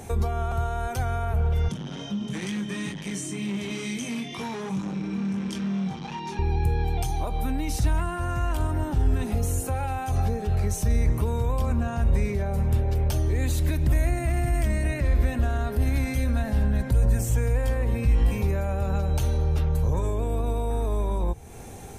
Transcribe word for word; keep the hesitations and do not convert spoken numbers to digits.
दोबारा दे दे किसी को हम अपनी शामों में हिस्सा, फिर किसी को ना दिया। इश्क तेरे बिना भी मैंने तुझसे ही किया।